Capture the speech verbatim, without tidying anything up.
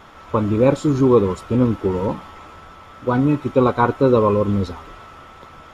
Quan diversos jugadors tenen color, guanya qui té la carta de valor més alt.